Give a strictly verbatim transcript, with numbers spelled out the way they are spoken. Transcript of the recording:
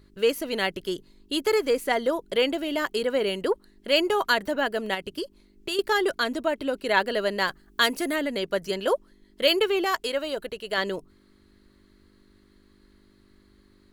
వేసవి నాటికి, ఇతర దేశాల్లో రెండువేల ఇరవై రెండు రెండో అర్ధభాగం నాటికి టీకాలు అందుబాటులోకి రాగలవన్న అంచనాల నేపథ్యంలో రెండువేల ఇరవై ఒకటికి గాను